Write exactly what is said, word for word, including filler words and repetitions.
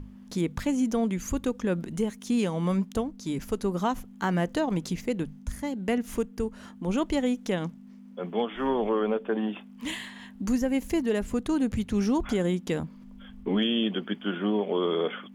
qui est président du photoclub d'Erquy et en même temps qui est photographe amateur, mais qui fait de très belles photos. Bonjour Pierrick. Bonjour euh, Nathalie. Vous avez fait de la photo depuis toujours, Pierrick ? Oui, depuis toujours. Euh,